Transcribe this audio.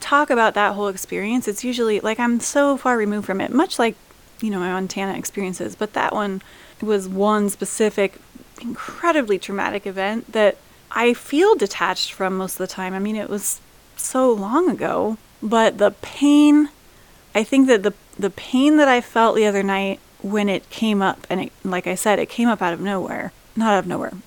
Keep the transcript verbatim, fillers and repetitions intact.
talk about that whole experience, it's usually like I'm so far removed from it, much like, you know, my Montana experiences. But that one was one specific incredibly traumatic event that I feel detached from most of the time. I mean, it was so long ago, but the pain, I think that the the pain that I felt the other night when it came up, and it, like I said, it came up out of nowhere, not out of nowhere.